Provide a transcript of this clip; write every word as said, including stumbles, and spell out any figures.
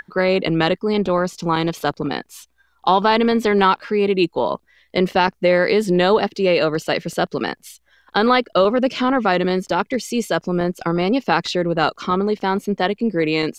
grade and medically endorsed line of supplements. All vitamins are not created equal. In fact, there is no F D A oversight for supplements. Unlike over-the-counter vitamins, Doctor C supplements are manufactured without commonly found synthetic ingredients